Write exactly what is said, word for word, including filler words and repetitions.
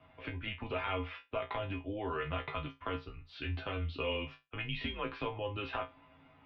people to have that kind of aura and that kind of presence in terms of, I mean, you seem like someone that's happy